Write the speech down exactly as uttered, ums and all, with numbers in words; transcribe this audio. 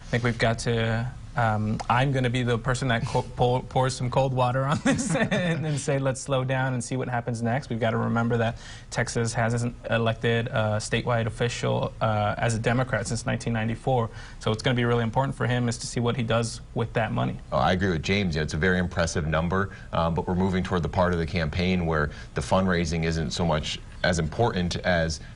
I think we've got to, um, I'm going to be the person that pour, pours some cold water on this and, and say, let's slow down and see what happens next. We've got to remember that Texas hasn't elected a statewide official uh, as a Democrat since nineteen ninety-four. So what's going to be really important for him is to see what he does with that money. Oh, I agree with James. You know, it's a very impressive number, um, but we're moving toward the part of the campaign where the fundraising isn't so much as important as